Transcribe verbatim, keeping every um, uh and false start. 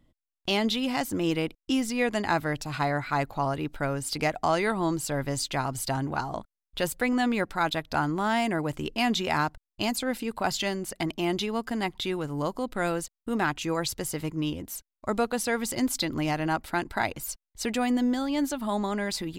Angie has made it easier than ever to hire high-quality pros to get all your home service jobs done well. Just bring them your project online or with the Angie app, answer a few questions, and Angie will connect you with local pros who match your specific needs. Or book a service instantly at an upfront price. So join the millions of homeowners who